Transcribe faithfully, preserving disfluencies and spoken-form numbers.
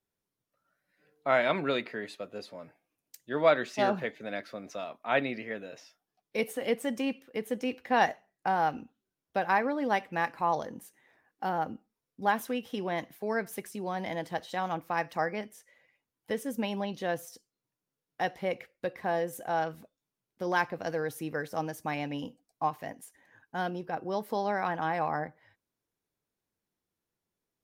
All right, I'm really curious about this one. Your wide receiver oh. pick for the next one's up. I need to hear this. It's it's a deep it's a deep cut, um, but I really like Matt Collins. Um, last week he went four of sixty-one and a touchdown on five targets. This is mainly just a pick because of the lack of other receivers on this Miami offense. Um, you've got Will Fuller on I R.